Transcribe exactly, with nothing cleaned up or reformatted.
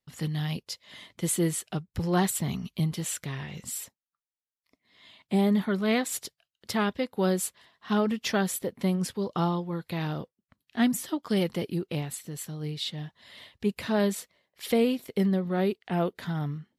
of the night. This is a blessing in disguise. And her last topic was how to trust that things will all work out. I'm so glad that you asked this, Alicia, because faith in the right outcome